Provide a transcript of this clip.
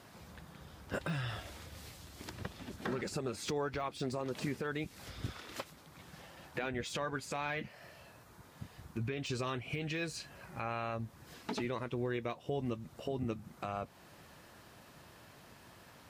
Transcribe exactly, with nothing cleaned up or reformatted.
Look at some of the storage options on the two thirty. Down your starboard side, the bench is on hinges, um, so you don't have to worry about holding the holding the uh,